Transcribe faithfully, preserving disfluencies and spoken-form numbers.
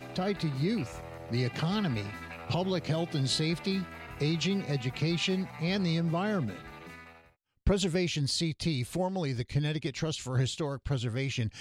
tied to youth, the economy, public health and safety, aging, education, and the environment. Preservation C T, formerly the Connecticut Trust for Historic Preservation,